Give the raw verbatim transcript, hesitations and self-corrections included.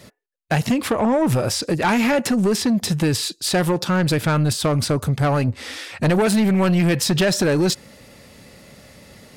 I think for all of us, I had to listen to this several times. I found this song so compelling. And it wasn't even one you had suggested. I listened